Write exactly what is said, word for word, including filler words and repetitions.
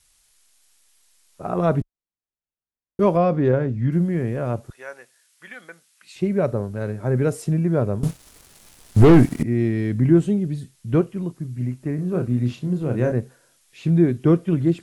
Vallahi abi yok abi ya yürümüyor ya artık yani biliyorum ben şey bir adamım yani hani biraz sinirli bir adamım. Ve e, biliyorsun ki biz dört yıllık bir birlikteliğimiz var, bir ilişkimiz var. Yani şimdi dört yıl geç